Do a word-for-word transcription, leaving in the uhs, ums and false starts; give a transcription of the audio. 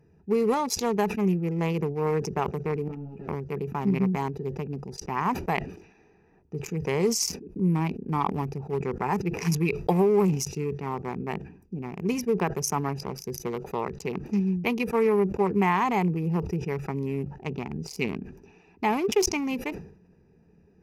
We will still definitely relay the words about the thirty-one meter or thirty-five meter mm-hmm. band to the technical staff, but the truth is, you might not want to hold your breath because we always do tell them, but you know, at least we've got the summer solstice to look forward to. Mm-hmm. Thank you for your report, Matt, and we hope to hear from you again soon. Now, interestingly,